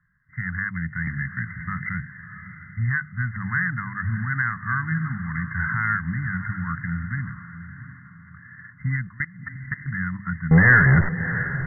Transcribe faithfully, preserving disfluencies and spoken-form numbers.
Can't have anything in Big Fish. It's not true. He had, there's a landowner who went out early in the morning to hire men to work in his vineyard. He agreed to pay them a denarius